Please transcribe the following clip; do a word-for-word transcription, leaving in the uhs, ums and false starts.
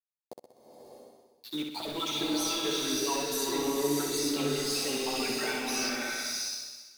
He published his results in numerous studies and monographs.